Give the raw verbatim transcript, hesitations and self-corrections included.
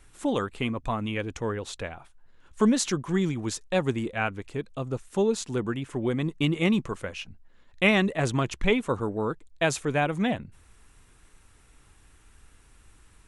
Fuller came upon the editorial staff, for Mister Greeley was ever the advocate of the fullest liberty for women in any profession, and as much pay for her work as for that of men.